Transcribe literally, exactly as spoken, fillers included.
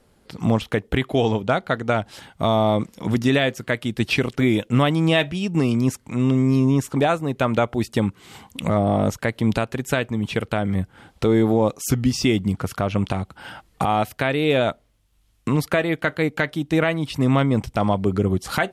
можно сказать, приколов, да, когда э, выделяются какие-то черты, но они не обидные, не, не, не связанные там, допустим, э, с какими-то отрицательными чертами твоего собеседника, скажем так, а скорее, ну, скорее как, какие-то ироничные моменты там обыгрываются. Хотя